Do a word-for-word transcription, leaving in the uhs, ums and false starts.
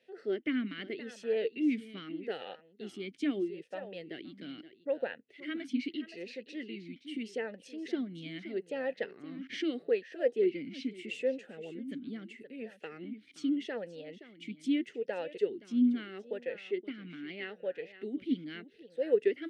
和大麻的一些预防的一些教育方面的一个 program， 他们其实一直是致力于去向青少年还有家长、社会各界人士去宣传我们怎么样去预防青少年去接触到酒精啊，或者是大麻呀，或者是毒品啊，所以我觉得他们